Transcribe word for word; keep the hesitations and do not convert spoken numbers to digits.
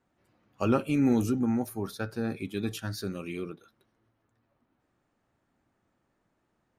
حالا این موضوع به ما فرصت ایجاد چند سناریو رو داد.